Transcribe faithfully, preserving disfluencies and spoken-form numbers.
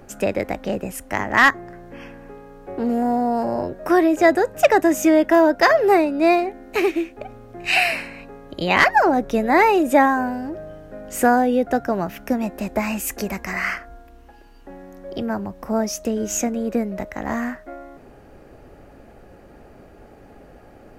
してるだけですから。もう、これじゃどっちが年上かわかんないね。嫌なわけないじゃん。そういうとこも含めて大好きだから。今もこうして一緒にいるんだから。